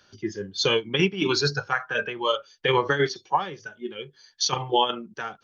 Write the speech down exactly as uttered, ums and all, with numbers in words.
So maybe it was just the fact that they were they were very surprised that, you know, someone that